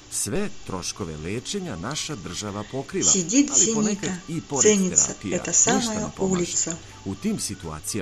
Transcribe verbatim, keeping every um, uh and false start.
Sve troškove lečenja naša država pokriva, ali ponekad i pored terapija ništa ne pomaže. U tim situacijama